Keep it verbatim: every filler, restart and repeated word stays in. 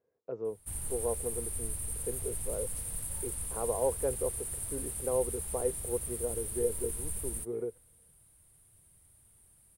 Also, worauf man so 'n bisschen getrimmt ist, weil ich habe auch ganz oft das Gefühl, ich glaube, dass Weißbrot mir grade sehr, sehr gut tun würde.